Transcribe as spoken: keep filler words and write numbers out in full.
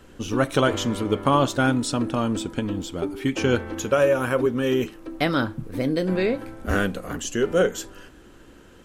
Recollections of the past and sometimes opinions about the future. Today I have with me Emma Vandenberg. And I'm Stuart Burks.